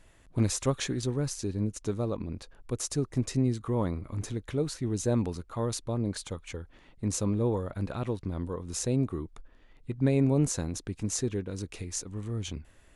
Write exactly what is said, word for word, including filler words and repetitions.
When a structure is arrested in its development but still continues growing until it closely resembles a corresponding structure in some lower and adult member of the same group, it may in one sense be considered as a case of reversion.